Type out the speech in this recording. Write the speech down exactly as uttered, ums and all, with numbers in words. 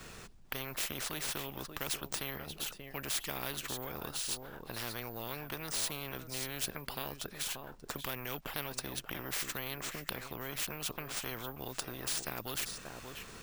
being chiefly filled with Presbyterians or disguised Royalists, and having long been the scene of news and politics, could by no penalties be restrained from declarations unfavorable to the established